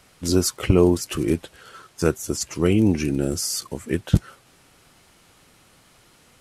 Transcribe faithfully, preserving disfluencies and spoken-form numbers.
this close to it that the strangeness of it